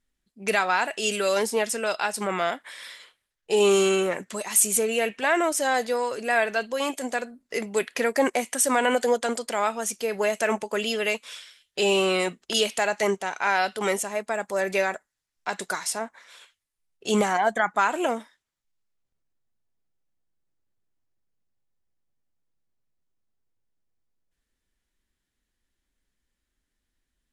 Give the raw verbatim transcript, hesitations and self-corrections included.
grabar y luego enseñárselo a su mamá. Eh, pues así sería el plan, o sea, yo la verdad voy a intentar, eh, bu- creo que en esta semana no tengo tanto trabajo, así que voy a estar un poco libre eh, y estar atenta a tu mensaje para poder llegar a tu casa y nada, atraparlo.